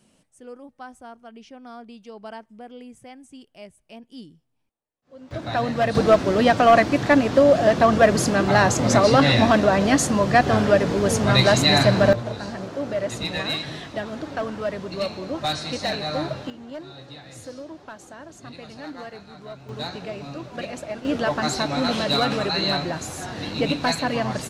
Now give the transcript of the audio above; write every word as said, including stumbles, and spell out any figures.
Seluruh pasar tradisional di Jawa Barat berlisensi S N I. Untuk tahun dua ribu dua puluh, ya kalau rapid kan itu eh, tahun dua ribu sembilan belas. Insya Allah mohon doanya semoga tahun dua ribu sembilan belas Desember pertengahan itu beres semua. Dan untuk tahun dua ribu dua puluh kita itu ingin seluruh pasar sampai dengan dua ribu dua puluh tiga itu ber-S N I delapan satu lima dua dua ribu lima belas. Jadi pasar yang bersih.